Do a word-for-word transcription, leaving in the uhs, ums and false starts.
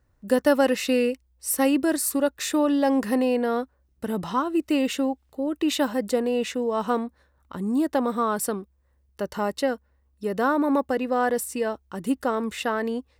गतवर्षे सैबर्सुरक्षोल्लङ्घनेन प्रभावितेषु कोटिशः जनेषु अहम् अन्यतमः आसम्, तथा च यदा मम परिवारस्य अधिकांशानि